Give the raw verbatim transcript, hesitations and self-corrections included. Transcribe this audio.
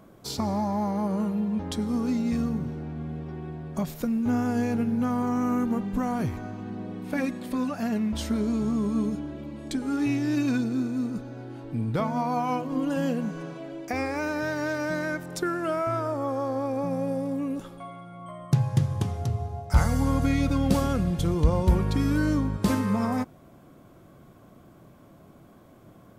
Song to you of the knight in armor bright, faithful and true to you, darling. After all, I will be the one to hold you in my